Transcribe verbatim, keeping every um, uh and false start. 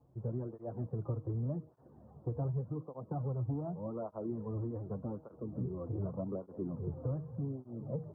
Editorial de Viajes El Corte Inglés. ¿Qué tal, Jesús? ¿Cómo estás? Buenos días. Hola, Javier. Buenos días. Encantado de estar contigo aquí en la Rambla de Filón. Esto es mi ex